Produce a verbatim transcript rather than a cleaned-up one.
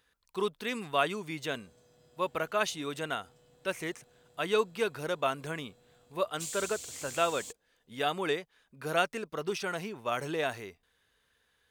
कृत्रिम वायुवीजन व प्रकाशयोजना तसेच अयोग्य घरबांधणी व अंतर्गत सजावट यामुळे घरातील प्रदूषणही वाढले आहे.